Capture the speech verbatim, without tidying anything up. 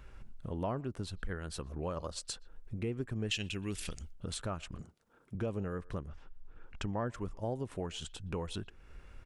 Alarmed at this appearance of the Royalists, gave a commission to Ruthven, a Scotchman, governor of Plymouth, to march with all the forces to Dorset,